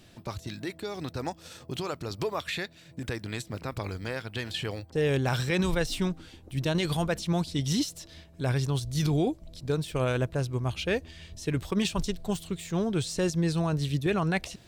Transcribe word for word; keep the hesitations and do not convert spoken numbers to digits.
en partie le décor, notamment autour de la place Beaumarchais. Détail donné ce matin par le maire James Chéron. C'est la rénovation du dernier grand bâtiment qui existe, la résidence Diderot, qui donne sur la place Beaumarchais. C'est le premier chantier de construction de seize maisons individuelles en accès.